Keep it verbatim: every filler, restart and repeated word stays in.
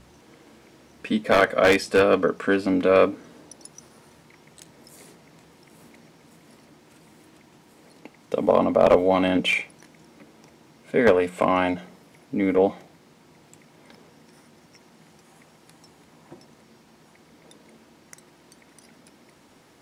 Peacock Ice Dub or Prism Dub. Dub on about a one inch, fairly fine noodle.